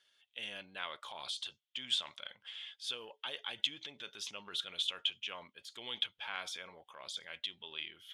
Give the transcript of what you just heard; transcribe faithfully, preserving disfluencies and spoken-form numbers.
and now it costs to do something. So I, I do think that this number is going to start to jump. It's going to pass Animal Crossing, I do believe.